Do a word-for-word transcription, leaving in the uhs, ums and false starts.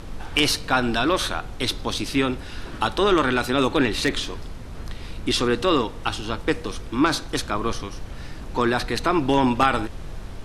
escandalosa exposición a todo lo relacionado con el sexo y sobre todo a sus aspectos más escabrosos, con las que están bombardeando